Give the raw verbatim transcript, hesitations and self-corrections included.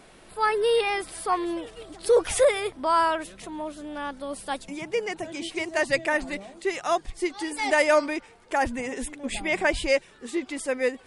Fajnie jest, są cuksy, barszcz można dostać. Jedyne takie święta, że każdy, czy obcy, czy znajomy, każdy uśmiecha się, życzy sobie